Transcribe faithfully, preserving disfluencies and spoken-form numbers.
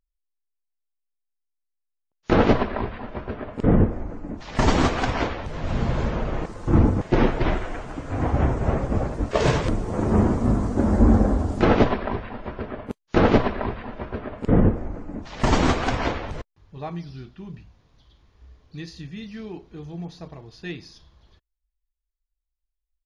Olá, amigos do YouTube. Nesse vídeo eu vou mostrar para vocês